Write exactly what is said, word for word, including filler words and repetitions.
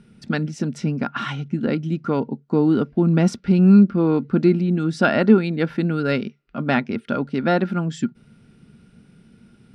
Hvis man ligesom tænker, ah, jeg gider ikke lige gå, gå ud og bruge en masse penge på, på det lige nu, så er det jo egentlig at finde ud af og mærke efter, okay, hvad er det for nogle symptomer?